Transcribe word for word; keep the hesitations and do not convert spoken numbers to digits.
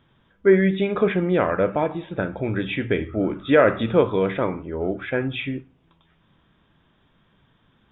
位于今克什米尔的巴基斯坦控制区北部吉尔吉特河上游山区。